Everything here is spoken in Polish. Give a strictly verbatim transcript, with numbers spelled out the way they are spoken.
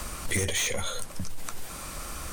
piersiach.